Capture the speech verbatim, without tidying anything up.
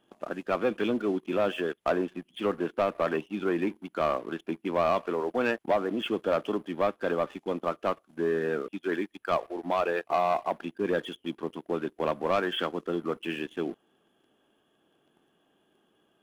Adică avem pe lângă utilaje ale instituțiilor de stat, ale Hidroelectrica, respectiv a Apelor Române, va veni și operatorul privat care va fi contractat de Hidroelectrica urmare a aplicării acestui protocol de colaborare și a hotărârilor C J S U.